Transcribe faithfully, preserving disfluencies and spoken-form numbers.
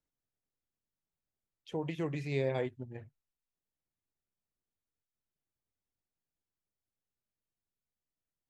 छोटी छोटी सी है हाइट में।